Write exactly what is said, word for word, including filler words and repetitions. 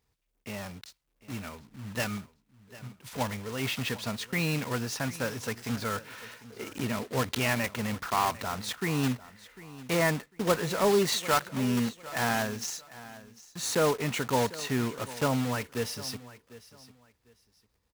and you know them them forming relationships on screen, or the sense that it's like things are you know organic and improv on screen. And what has always struck me as so integral to a film like this is